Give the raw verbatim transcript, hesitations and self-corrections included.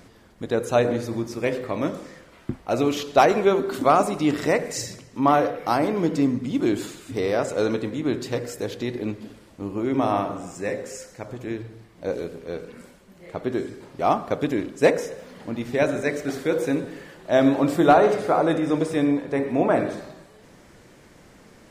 mit der Zeit nicht so gut zurechtkomme. Also steigen wir quasi direkt mal ein mit dem Bibelvers, also mit dem Bibeltext, der steht in Römer sechs, Kapitel, äh, äh, Kapitel, ja, Kapitel sechs und die Verse sechs bis vierzehn. Ähm, und vielleicht für alle, die so ein bisschen denken, Moment,